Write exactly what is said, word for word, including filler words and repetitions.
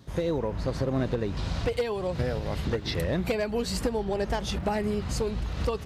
Pe euro sau să rămâne pe lei? Pe euro. Pe euro. De ce? Că e mai mult sistemul monetar și banii sunt tot